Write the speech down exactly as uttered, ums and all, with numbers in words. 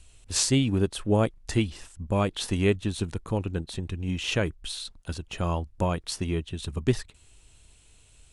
The sea with its white teeth bites the edges of the continents into new shapes as a child bites the edges of a biscuit.